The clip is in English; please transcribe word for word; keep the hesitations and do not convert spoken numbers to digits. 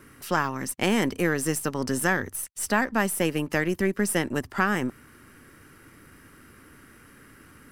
flowers, and irresistible desserts. Start by saving thirty-three percent with Prime.